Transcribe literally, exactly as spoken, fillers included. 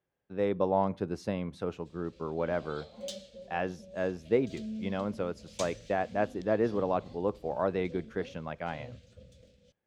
they belong to the same social group or whatever as as they do, you know? And so it's just like that that's that is what a lot of people look for. Are they a good Christian like I am?